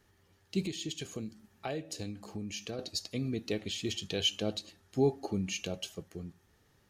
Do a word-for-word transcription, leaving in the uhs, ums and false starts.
Die Geschichte von Altenkundstadt ist eng mit der Geschichte der Stadt Burgkundstadt verbunden.